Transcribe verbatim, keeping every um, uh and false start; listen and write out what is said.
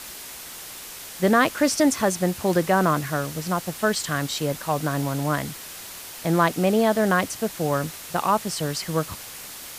The night Kristen's husband pulled a gun on her was not the first time she had called nine one one. And like many other nights before, the officers who were